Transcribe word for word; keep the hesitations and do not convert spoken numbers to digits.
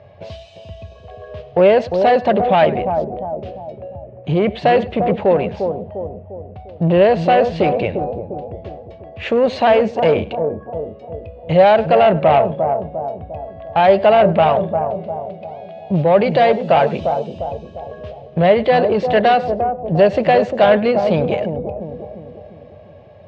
waist size thirty-five inch, hip size fifty-four inch, dress size sixteen, shoe size eight, hair color brown, eye color brown, body type curvy. Marital status: Jessica is currently single.